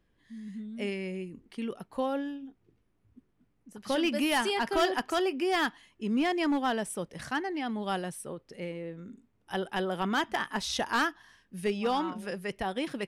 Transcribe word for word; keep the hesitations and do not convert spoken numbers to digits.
כאילו, הכל, הכל הגיע, הכל הגיע. עם מי אני אמורה לעשות? היכן אני אמורה לעשות? על רמת השעה ויום ותאריך,